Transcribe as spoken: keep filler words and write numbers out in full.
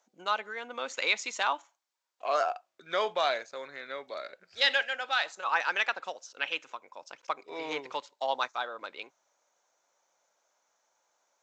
not agree on the most? The A F C South? Uh, no bias. I want to hear no bias. Yeah, no, no, no bias. No, I, I mean, I got the Colts, and I hate the fucking Colts. I fucking Ooh. hate the Colts with all my fiber of my being.